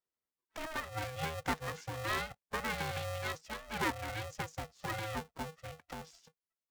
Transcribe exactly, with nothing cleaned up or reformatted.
Tema del Día Internacional para la Eliminación de la Violencia Sexual en los Conflictos.